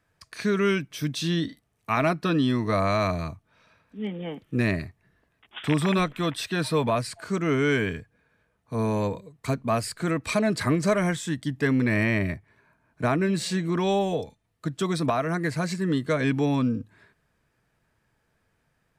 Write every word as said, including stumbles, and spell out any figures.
마스크를 주지 않았던 이유가 네네. 네. 조선학교 측에서 마스크를 어 가, 마스크를 파는 장사를 할 수 있기 때문에 라는 식으로 그쪽에서 말을 한 게 사실입니까? 일본